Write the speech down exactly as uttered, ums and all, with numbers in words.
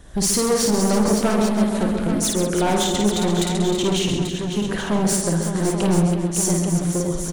As soon as no longer finding their footprints were obliged to return to the magician, he cursed them and again sent them forth.